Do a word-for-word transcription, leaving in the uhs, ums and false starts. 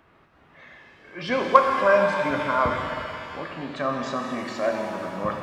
Gilles, what plans do you have? What can you tell me something exciting about the North